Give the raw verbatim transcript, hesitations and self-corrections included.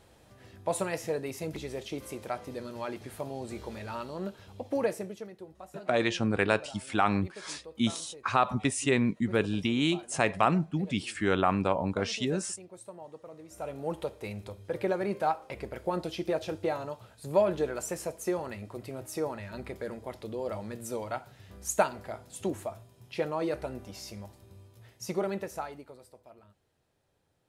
Possono essere dei semplici esercizi tratti dai manuali più famosi come l'Anon, oppure semplicemente un passaggio. Beide schon relativ lang. Ich habe ein bisschen überlegt, seit wann du dich für Lambda engagierst. In questo modo però devi stare molto attento, perché la verità è che per quanto ci piaccia il piano, svolgere la stessa azione in continuazione anche per un quarto d'ora o mezz'ora stanca, stufa, ci annoia tantissimo. Sicuramente sai di cosa sto parlando.